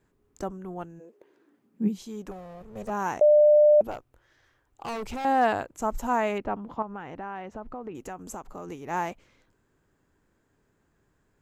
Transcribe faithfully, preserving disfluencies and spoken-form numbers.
จำนวนวิธีดูไม่ได้แบบเอาแค่ซับไทยจำความหมายได้ซับเกาหลีจำศัพท์เกาหลีได้